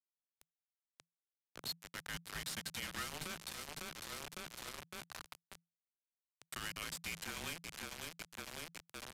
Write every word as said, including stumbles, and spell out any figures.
three sixty around it, around it, around it, around it. Very nice detailing, detailing, detailing, detailing.